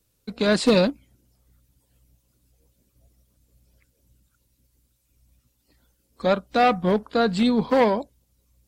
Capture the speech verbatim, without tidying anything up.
કહે છે કરતા ભોગતા જીવ હો